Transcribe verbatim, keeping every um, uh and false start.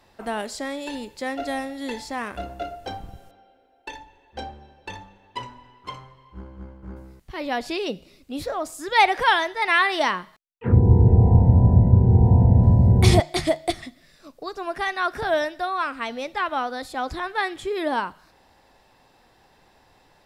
我的生意蒸蒸日上。派小新，你说有十倍的客人在哪里啊？我怎么看到客人都往海绵大堡的小摊贩去了？